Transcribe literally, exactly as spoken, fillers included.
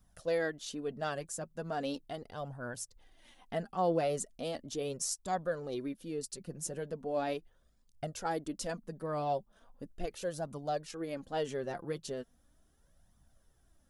declared she would not accept the money in Elmhurst, and always Aunt Jane stubbornly refused to consider the boy and tried to tempt the girl with pictures of the luxury and pleasure that riches